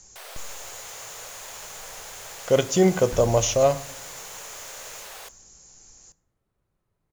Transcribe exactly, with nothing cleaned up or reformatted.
картинка тамаша